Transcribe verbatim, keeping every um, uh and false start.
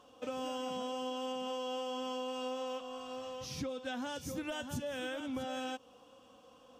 شد حسرت من